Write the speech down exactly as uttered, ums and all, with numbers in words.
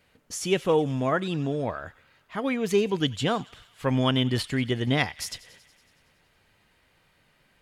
C F O Marty Moore how he was able to jump from one industry to the next.